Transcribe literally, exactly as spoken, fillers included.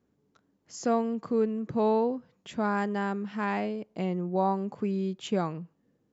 Song Koon Poh Chua Nam Hai and Wong Kwei Cheong